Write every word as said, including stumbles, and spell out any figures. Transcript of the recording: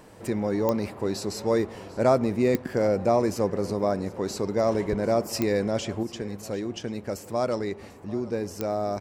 I onih koji su svoj radni vijek dali za obrazovanje, koji su odgajali generacije naših učenica i učenika, stvarali ljude za